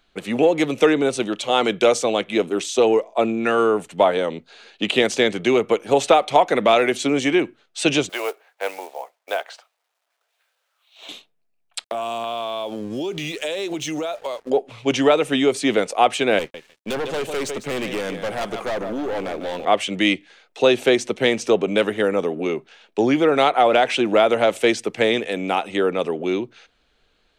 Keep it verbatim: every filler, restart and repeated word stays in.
If you won't give him thirty minutes of your time, it does sound like you have, they're so unnerved by him, you can't stand to do it, but he'll stop talking about it as soon as you do. So just do it and move on. Next. Uh, would you, A, would you, ra- uh, well, would you rather for U F C events? Option A, never, never play, play Face the Pain again, but have the crowd woo all night long. Option B, play Face the Pain still, but never hear another woo. Believe it or not, I would actually rather have Face the Pain and not hear another woo.